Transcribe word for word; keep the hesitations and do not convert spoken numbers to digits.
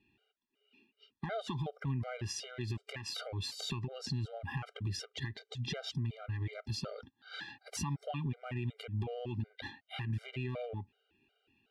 I also hope to invite a series of guest hosts so the listeners won't have to be subjected to just me on every episode. At some point we might even get bold and add video or